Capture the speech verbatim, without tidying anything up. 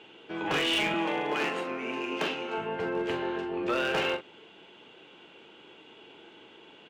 Wish you were with me, but